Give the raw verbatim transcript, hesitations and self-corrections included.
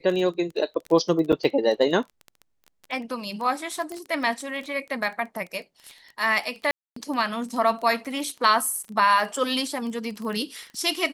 এটা নিয়েও কিন্তু একটা প্রশ্নবিদ্ধ থেকে যায়, তাই না? একদমই, বয়সের সাথে সাথে ম্যাচুরিটির একটা ব্যাপার থাকে। আহ, একটা বৃদ্ধ মানুষ ধরো পঁয়ত্রিশ প্লাস বা চল্লিশ আমি যদি ধরি, সেক্ষেত্রে